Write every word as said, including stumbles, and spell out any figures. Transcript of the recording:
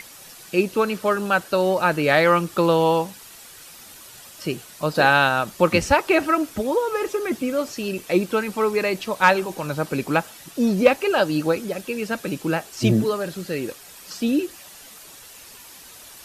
A veinticuatro mató a The Iron Claw. Sí, o sea, sí. Porque Zac Efron pudo haberse metido si A veinticuatro hubiera hecho algo con esa película. Y ya que la vi, güey, ya que vi esa película, sí mm. pudo haber sucedido. Sí.